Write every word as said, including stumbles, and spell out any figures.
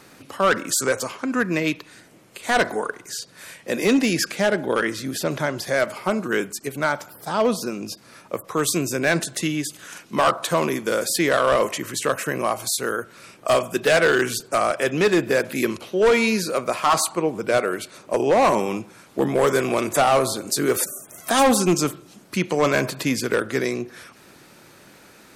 parties. So that's one hundred eight categories. And in these categories, you sometimes have hundreds, if not thousands, of persons and entities. Mark Toney, the C R O, Chief Restructuring Officer of the debtors, uh, admitted that the employees of the hospital, the debtors, alone were more than one thousand. So you have thousands of people and entities that are getting